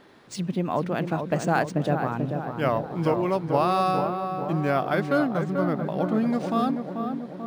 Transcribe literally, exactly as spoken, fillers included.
Ist mit dem Auto einfach besser als mit der Bahn. Ja, unser Urlaub war in der Eifel, da sind wir mit dem Auto hingefahren.